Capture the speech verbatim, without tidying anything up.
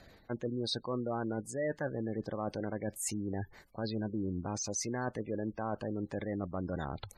Durante il mio secondo anno a Zeta venne ritrovata una ragazzina, quasi una bimba, assassinata e violentata in un terreno abbandonato.